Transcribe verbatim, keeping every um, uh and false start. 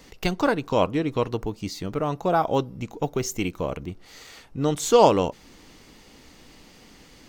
che ancora ricordo, io ricordo pochissimo, però ancora ho, di, ho questi ricordi. Non solo